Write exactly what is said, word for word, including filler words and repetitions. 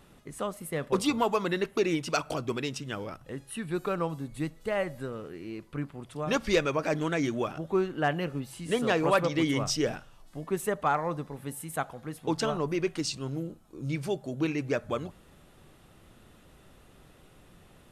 Et ça aussi c'est important. Et tu veux qu'un homme de Dieu t'aide et prie pour toi. Pour que l'année réussisse pour toi. Pour que ces paroles de prophétie s'accomplissent pour toi.